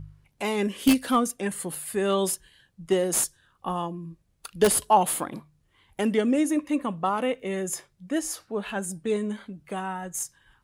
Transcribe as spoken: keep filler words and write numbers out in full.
and he comes and fulfills this, um, this offering. And the amazing thing about it is this has been God's